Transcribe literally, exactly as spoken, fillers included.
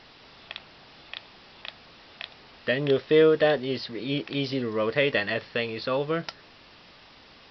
Then you feel that it's e easy to rotate and everything is over.